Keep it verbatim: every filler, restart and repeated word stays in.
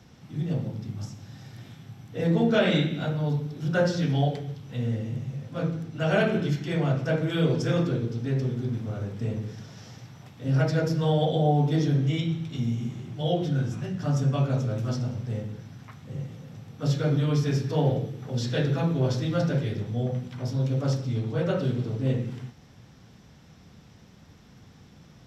いうふうに思っています。えー、今回あの古田知事も、えーまあ、長らく岐阜県は自宅療養ゼロということで取り組んでこられて、えー、はちがつの下旬に、えーまあ、大きなですね感染爆発がありましたので、えーまあ、宿泊療養施設等をしっかりと確保はしていましたけれども、まあ、そのキャパシティを超えたということで、